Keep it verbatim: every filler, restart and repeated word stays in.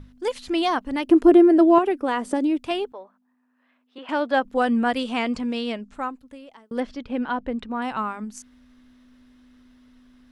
Lift me up, and I can put him in the water glass on your table." He held up one muddy hand to me, and promptly I lifted him up into my arms.